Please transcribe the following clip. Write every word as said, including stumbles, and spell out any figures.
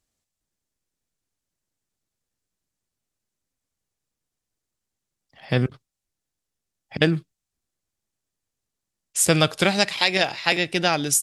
حلو. حلو. استنى اقترح لك حاجة حاجة كده على